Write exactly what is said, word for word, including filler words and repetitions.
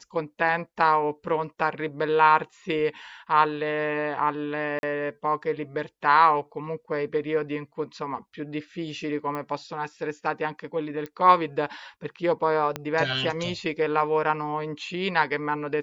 contenta o pronta a ribellarsi alle, alle poche libertà o comunque ai periodi in cui, insomma, più difficili come possono essere stati anche quelli del Covid, perché io poi ho diversi certo. amici che lavorano in Cina che mi hanno detto